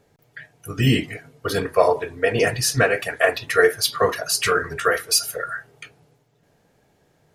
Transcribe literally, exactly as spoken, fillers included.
The League was involved in many anti-Semitic and anti-Dreyfus protests during the Dreyfus Affair.